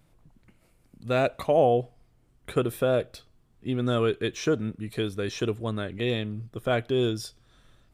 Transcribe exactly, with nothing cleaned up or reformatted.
that call could affect, even though it, it shouldn't, because they should have won that game. The fact is,